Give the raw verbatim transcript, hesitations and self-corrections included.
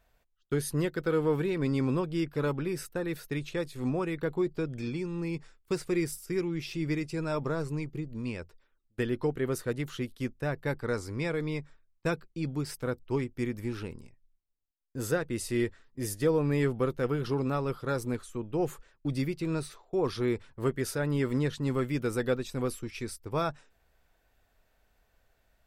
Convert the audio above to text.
что с некоторого времени многие корабли стали встречать в море какой-то длинный фосфоресцирующий веретенообразный предмет, далеко превосходивший кита как размерами, так и быстротой передвижения. Записи, сделанные в бортовых журналах разных судов, удивительно схожи в описании внешнего вида загадочного существа,